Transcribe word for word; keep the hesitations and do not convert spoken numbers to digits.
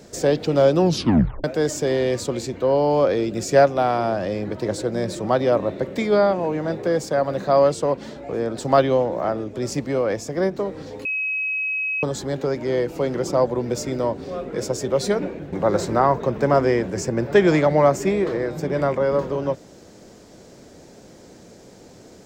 Se ha hecho una denuncia. Antes se solicitó eh, iniciar las eh, investigaciones sumarias respectivas. Obviamente se ha manejado eso. El sumario al principio es secreto. Conocimiento de que fue ingresado por un vecino esa situación. Relacionados con temas de, de cementerio, digámoslo así, eh, serían alrededor de unos